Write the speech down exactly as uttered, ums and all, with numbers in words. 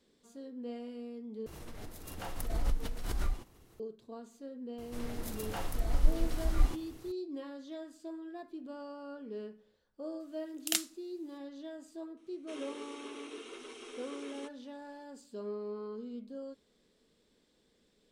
Semaines, aux trois semaines, au vinditinage sans la pibole, au vinditinage sans pibolon, quand la jasson eut d'autres.